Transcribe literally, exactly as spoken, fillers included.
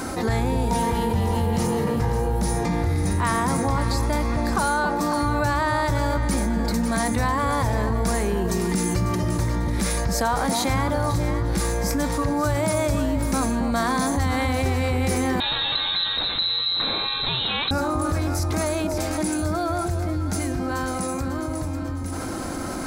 play. I watched that car pull right up into my driveway. Saw a shadow slip away from my hand. Hurried straight and looked into our room.